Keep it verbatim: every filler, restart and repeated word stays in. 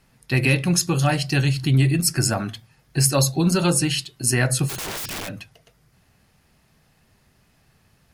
Der Geltungsbereich der Richtlinie insgesamt ist aus unserer Sicht sehr zufriedenstellend.